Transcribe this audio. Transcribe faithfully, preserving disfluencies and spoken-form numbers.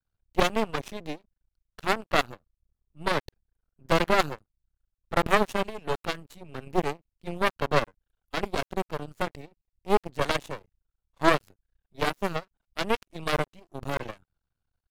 त्याने मशिदी, खानकाह, मठ, दरगाह, प्रभावशाली लोकांची मंदिरे किंवा कबर आणि यात्रेकरूंसाठी एक जलाशय, हौज यासह अनेक इमारती उभारल्या.